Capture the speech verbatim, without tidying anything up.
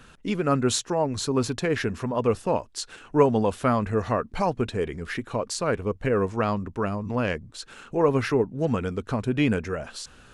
Even under strong solicitation from other thoughts, Romola found her heart palpitating if she caught sight of a pair of round brown legs, or of a short woman in the contadina dress.